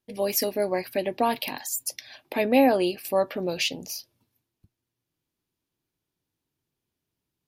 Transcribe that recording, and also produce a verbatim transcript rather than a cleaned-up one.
voiceover work for the broadcasts, primarily for promotions.